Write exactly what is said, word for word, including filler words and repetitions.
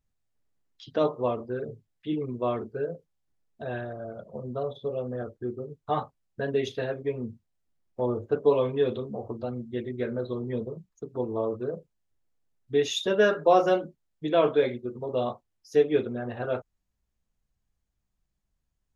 Kitap vardı, film vardı. Ee, ondan sonra ne yapıyordum? Ha, ben de işte her gün o, futbol oynuyordum. Okuldan gelir gelmez oynuyordum. Futbol vardı. Beşte de bazen bilardoya gidiyordum. O da seviyordum yani her